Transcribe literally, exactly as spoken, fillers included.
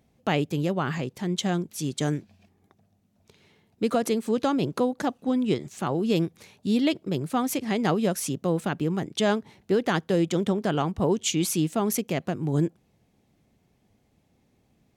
弊定抑或係吞槍自盡。美國政府多名高級官員否認以匿名方式喺紐約時報發表文章，表達對總統特朗普處事方式嘅不滿。